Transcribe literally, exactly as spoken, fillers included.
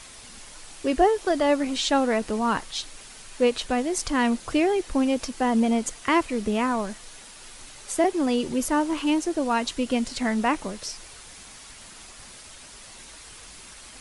We both looked over his shoulder at the watch, which by this time clearly pointed to five minutes after the hour. Suddenly, we saw the hands of the watch begin to turn backwards.